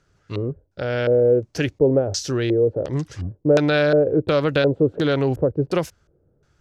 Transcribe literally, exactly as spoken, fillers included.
Mm. Eh, triple mastery och så. Mm. Men eh, utöver den så skulle jag nog faktiskt dra